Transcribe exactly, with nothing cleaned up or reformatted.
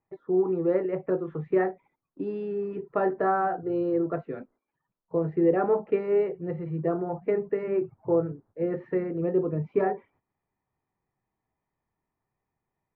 su nivel, estrato social y falta de educación. Consideramos que necesitamos gente con ese nivel de potencial